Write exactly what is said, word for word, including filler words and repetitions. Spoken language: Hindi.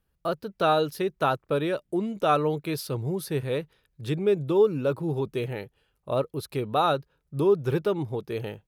अत ताल से तात्पर्य उन तालों के समूह से है जिनमें दो लघु होते हैं और उसके बाद दो धृतम होते हैं।